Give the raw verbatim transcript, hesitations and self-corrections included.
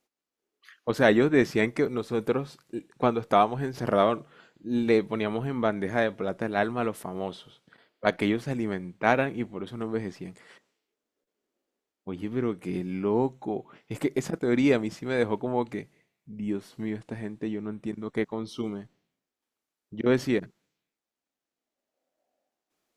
O sea, ellos decían que nosotros, l- cuando estábamos encerrados, le poníamos en bandeja de plata el alma a los famosos, para que ellos se alimentaran y por eso no envejecían. Oye, pero qué loco. Es que esa teoría a mí sí me dejó como que, Dios mío, esta gente yo no entiendo qué consume. Yo decía,